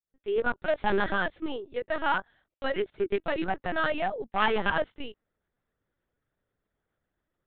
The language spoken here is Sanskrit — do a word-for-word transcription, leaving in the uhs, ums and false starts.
अतीव प्रसन्नः अस्मि यतः परिस्थितिपरिवर्तनाय उपायः अस्ति।